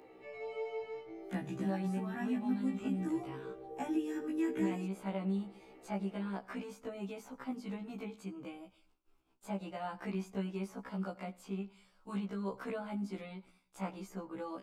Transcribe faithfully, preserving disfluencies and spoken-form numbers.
여기도 있는 영혼은 되는도다. 엘리야 menyadari 만일 사람이 자기가 그리스도에게 속한 줄을 믿을진대 자기가 그리스도에게 속한 것 같이 우리도 그러한 줄을 자기 속으로